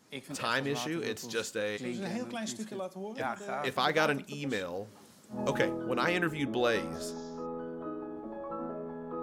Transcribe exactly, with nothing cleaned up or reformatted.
time issue. It's just a... Zullen we een heel klein stukje laten horen? Ja, graag. If I got an email... Okay, when I interviewed Blaze...